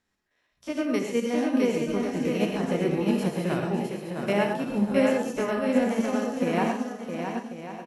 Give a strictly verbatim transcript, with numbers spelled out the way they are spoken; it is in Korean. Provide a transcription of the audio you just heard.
최근 메시지는 한개 리포트 등의 과제를 모두 제출하고 매학기 본교에서 지정한 회의를 해서 계약, 계약, 계약